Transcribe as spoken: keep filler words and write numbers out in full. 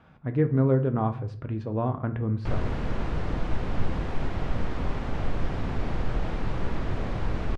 I give Millard an office, but he's a law unto himself.